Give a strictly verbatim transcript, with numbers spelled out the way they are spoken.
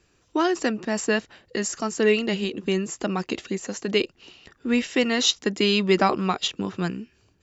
While it's impressive is considering the headwinds the market faces today, we finished the day without much movement.